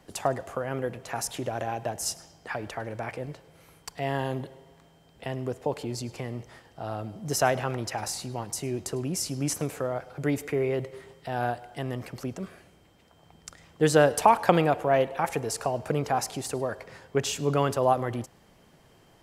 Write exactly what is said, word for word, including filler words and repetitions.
the target parameter to task queue.add, that's how you target a backend. And, and with pull queues, you can um, decide how many tasks you want to, to lease. You lease them for a, a brief period uh, and then complete them. There's a talk coming up right after this called Putting Task Queues to Work, which will go into a lot more detail.